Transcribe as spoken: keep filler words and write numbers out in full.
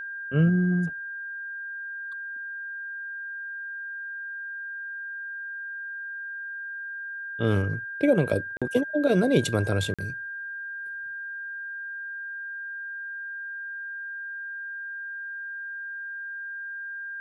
うーん。うん。てかなんか、沖縄が何一番楽しみ？